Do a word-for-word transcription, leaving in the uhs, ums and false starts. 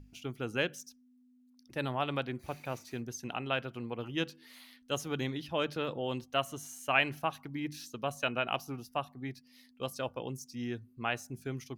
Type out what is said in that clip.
Stümpfler selbst, der normal immer den Podcast hier ein bisschen anleitet und moderiert. Das übernehme ich heute und das ist sein Fachgebiet. Sebastian, dein absolutes Fachgebiet. Du hast ja auch bei uns die meisten Firmenstrukturen